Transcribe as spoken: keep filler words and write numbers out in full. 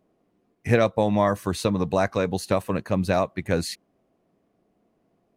hit up Omar for some of the Black Label stuff when it comes out, because